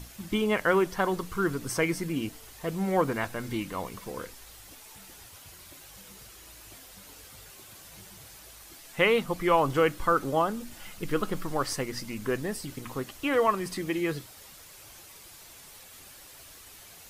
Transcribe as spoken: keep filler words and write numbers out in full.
being an early title to prove that the Sega C D had more than F M V going for it. Hey, hope you all enjoyed part one. If you're looking for more Sega C D goodness, you can click either one of these two videos